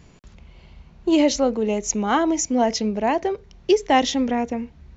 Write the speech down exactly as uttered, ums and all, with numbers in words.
я шла гулять с мамой с младшим братом и старшим братом